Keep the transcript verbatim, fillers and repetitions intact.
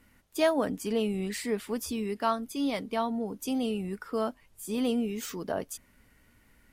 尖吻棘鳞鱼是辐鳍鱼纲金眼鲷目金鳞鱼科棘鳞鱼属的